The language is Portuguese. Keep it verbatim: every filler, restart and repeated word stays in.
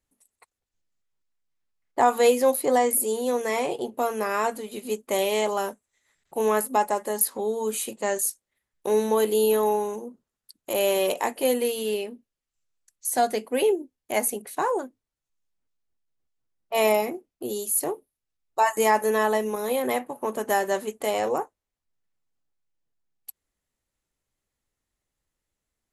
Talvez um filezinho, né, empanado de vitela, com as batatas rústicas, um molhinho, é, aquele salted cream, é assim que fala? É, isso. Baseado na Alemanha, né, por conta da, da vitela.